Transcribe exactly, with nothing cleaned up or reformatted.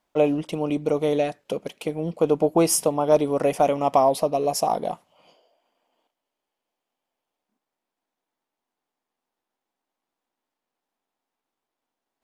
Qual è l'ultimo libro che hai letto? Perché comunque dopo questo magari vorrei fare una pausa dalla saga.